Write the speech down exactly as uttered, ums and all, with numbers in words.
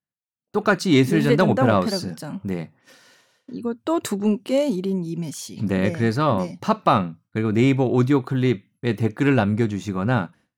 똑같이 예술전당 오페라하우스. 오페라 네. 이것도 두 분께 일 인 이 매씩. 네, 네. 그래서 네. 팟빵 그리고 네이버 오디오 클립에 댓글을 남겨주시거나